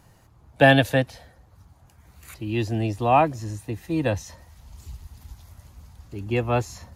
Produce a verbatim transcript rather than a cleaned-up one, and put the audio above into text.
benefit to using these logs is they feed us. They give us